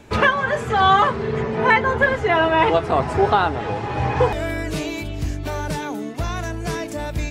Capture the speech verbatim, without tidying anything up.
看我的手，拍到特写了没？我操，出汗了都。